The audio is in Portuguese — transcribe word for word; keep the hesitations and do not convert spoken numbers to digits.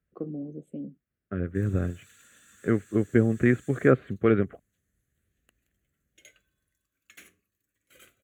comuns, assim. É verdade. Eu, eu perguntei isso porque, assim, por exemplo,